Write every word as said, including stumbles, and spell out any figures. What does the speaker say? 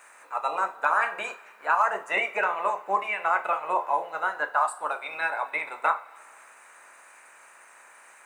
அதெல்லாம் தாண்டி யாரு ஜெயிக்கிறாங்களோ கொடியை நாட்டுறாங்களோ அவங்க தான் இந்த டாஸ்கோட வின்னர் அப்படின்றது தான்.